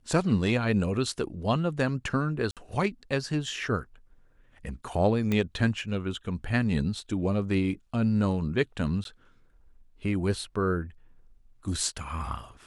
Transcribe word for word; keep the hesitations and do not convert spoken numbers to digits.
Suddenly I noticed that one of them turned as white as his shirt, and calling the attention of his companions to one of the unknown victims, he whispered, "Gustave."